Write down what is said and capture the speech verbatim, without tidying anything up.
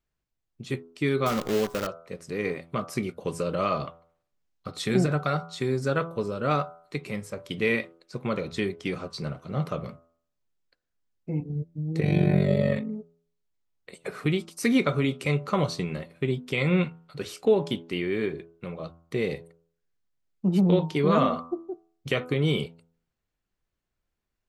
じゅっ級があの大皿ってやつで、まあ次小皿、あ、中うん。皿かな中皿、小皿で剣先で、そこまでがじゅうきゅう、はち、ななかな多分。えで、ー、振り、次が振り剣かもしんない。振り剣、あと飛行機っていうのがあって、飛行機うん。なん、は逆に